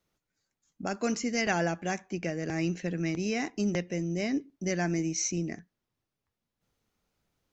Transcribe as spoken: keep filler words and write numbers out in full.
Va considerar la pràctica de la infermeria independent de la medicina.